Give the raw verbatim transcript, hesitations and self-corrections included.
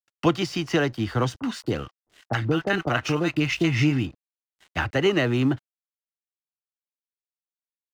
po tisíciletích rozpustil, tak byl ten pračlověk ještě živý. Já tedy nevím,